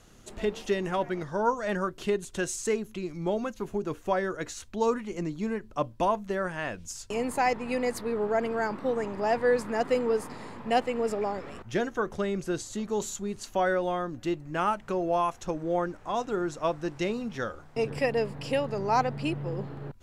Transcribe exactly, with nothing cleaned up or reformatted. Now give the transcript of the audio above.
pitched in, helping her and her kids to safety moments before the fire exploded in the unit above their heads. Inside the units, we were running around pulling levers. Nothing was, nothing was alarming. Jennifer claims the Siegel Suites fire alarm did not go off to warn others of the danger. It could have killed a lot of people.